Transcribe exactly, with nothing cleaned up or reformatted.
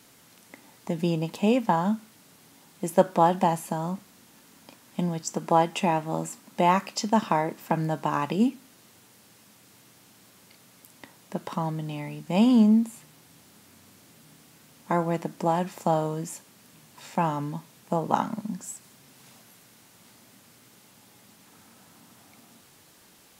The vena cava is the blood vessel in which the blood travels back to the heart from the body. The pulmonary veins are where the blood flows from the lungs.